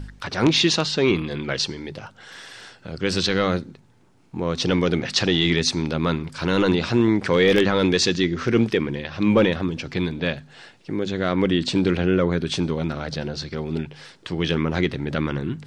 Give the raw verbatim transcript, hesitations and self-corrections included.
가장 시사성이 있는 말씀입니다. 그래서 제가 뭐 지난번에도 몇 차례 얘기를 했습니다만 가난한 이 한 교회를 향한 메시지 그 흐름 때문에 한 번에 하면 좋겠는데 뭐 제가 아무리 진도를 하려고 해도 진도가 나가지 않아서 오늘 두 구절만 하게 됩니다만은